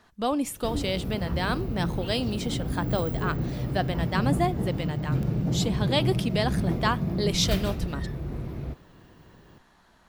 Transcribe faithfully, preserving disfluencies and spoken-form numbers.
בואו נזכור שיש בן אדם מאחורי מי ששלחה את ההודעה, והבן אדם הזה זה בן אדם שהרגע קיבל החלטה לשנות משהו.